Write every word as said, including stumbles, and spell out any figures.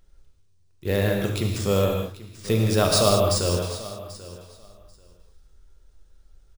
Yeah, looking for things outside myself.